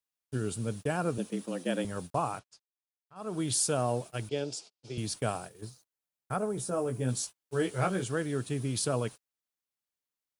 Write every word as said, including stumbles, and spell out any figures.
and the data that people are getting are bots. How do we sell against these guys? How do we sell against, how does radio or T V sell